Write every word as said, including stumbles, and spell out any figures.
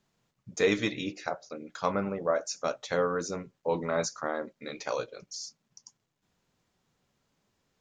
David E. Kaplan commonly writes about terrorism, organized crime, and intelligence.